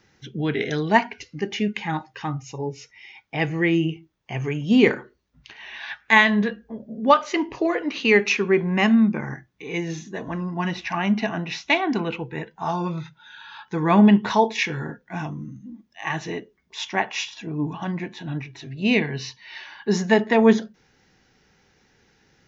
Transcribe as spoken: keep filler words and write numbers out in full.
would elect the two consuls every, every year. And what's important here to remember is that when one is trying to understand a little bit of the Roman culture um, as it stretched through hundreds and hundreds of years, is that there was